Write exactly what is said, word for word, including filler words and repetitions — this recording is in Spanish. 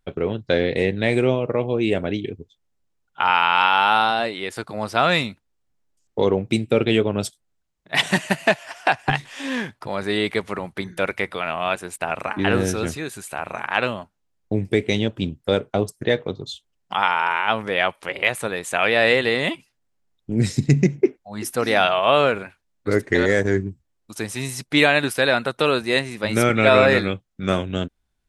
La pregunta es, es negro, rojo y amarillo, José. Ah, ¿y eso cómo saben? Por un pintor que yo conozco. ¿Cómo así que por un pintor que conoce? Está Y raro, de hecho, socio, eso está raro. un pequeño pintor austriaco, socio. Ah, vea pues, le sabe a él, ¿eh? Un historiador. Lo que Usted, vea, socio. usted se inspira en él, usted levanta todos los días y va No, no, inspirado no, a no, él. no, no, no.